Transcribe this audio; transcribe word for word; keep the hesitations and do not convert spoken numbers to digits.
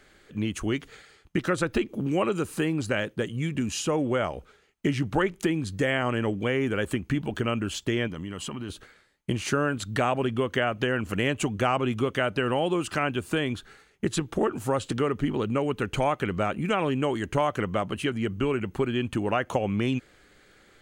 each week, because I think one of the things that, that you do so well is you break things down in a way that I think people can understand them. You know, some of this insurance gobbledygook out there and financial gobbledygook out there and all those kinds of things. It's important for us to go to people that know what they're talking about. You not only know what you're talking about, but you have the ability to put it into what I call main